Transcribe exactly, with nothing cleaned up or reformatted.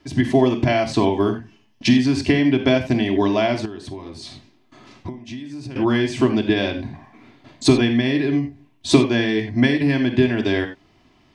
Before the Passover, Jesus came to Bethany where Lazarus was, whom Jesus had raised from the dead. So they made him, so they made him a dinner there.